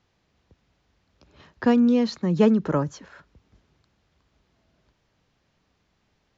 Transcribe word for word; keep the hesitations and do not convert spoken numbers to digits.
Конечно, я не против.